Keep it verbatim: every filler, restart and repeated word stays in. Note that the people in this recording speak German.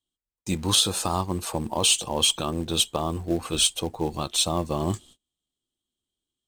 Die Busse fahren vom Ostausgang des Bahnhofes Tokorozawa.